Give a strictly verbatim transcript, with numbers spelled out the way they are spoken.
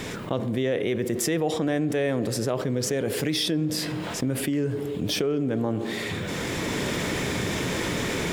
hatten wir E B T C-Wochenende und das ist auch immer sehr erfrischend. Es ist immer viel und schön, wenn man